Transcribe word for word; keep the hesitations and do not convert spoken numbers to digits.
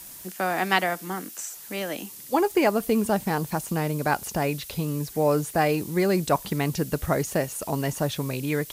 for a matter of months, really. One of the other things I found fascinating about Stage Kings was they really documented the process on their social media